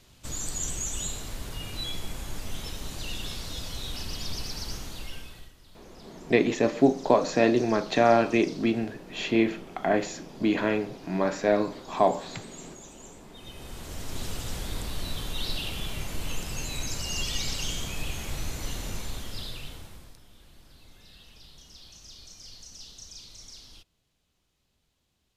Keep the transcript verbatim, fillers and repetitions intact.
There is a food court selling Matcha Red Bean Shaved Ice behind Marcel's house.